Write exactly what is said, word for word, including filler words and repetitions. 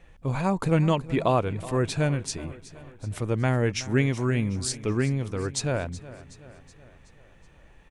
Oh, how can I not be ardent for eternity, and for the marriage ring of rings, the ring of the return?